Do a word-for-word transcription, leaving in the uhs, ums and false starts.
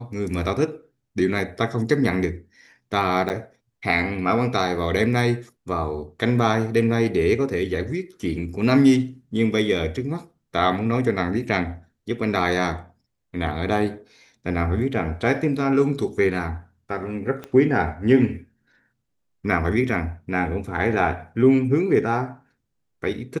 người mà tao thích. Điều này ta không chấp nhận được. Ta đã hẹn Mã Quan Tài vào đêm nay, vào canh ba đêm nay để có thể giải quyết chuyện của Nam Nhi. Nhưng bây giờ trước mắt ta muốn nói cho nàng biết rằng, giúp anh Đài à, nàng ở đây là nàng phải biết rằng trái tim ta luôn thuộc về nàng. Ta luôn rất quý nàng, nhưng nàng phải biết rằng nàng cũng phải là luôn hướng về ta, phải thích